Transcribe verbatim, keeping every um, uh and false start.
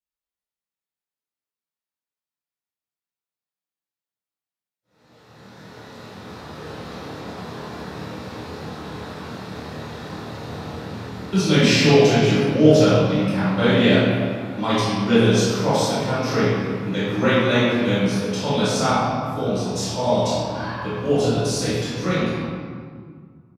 There's no shortage of water in Cambodia. Mighty rivers cross the country, and the Great Lake known as the Tonle Sap forms its heart, but water that's safe to drink